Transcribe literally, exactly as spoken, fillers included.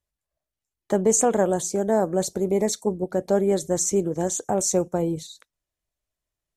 També se'l relaciona amb les primeres convocatòries de sínodes al seu país.